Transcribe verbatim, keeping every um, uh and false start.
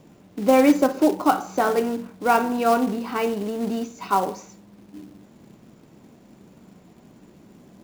there is a food court selling Ramyeon behind Lindy's house